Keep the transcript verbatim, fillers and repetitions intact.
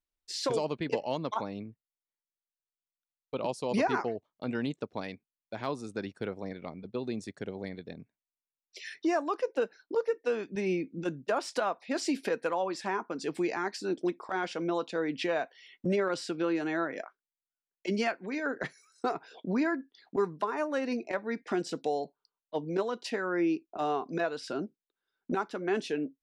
So all the people on the plane, but also all the yeah. people underneath the plane, the houses that he could have landed on, the buildings he could have landed in. Yeah, look at the look at the the the dust up hissy fit that always happens if we accidentally crash a military jet near a civilian area, and yet we're we're we're violating every principle of military uh, medicine. Not to mention